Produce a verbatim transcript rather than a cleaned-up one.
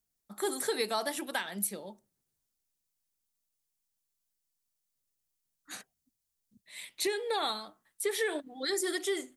个子特别高，但是不打篮球。真的，就是我就觉得这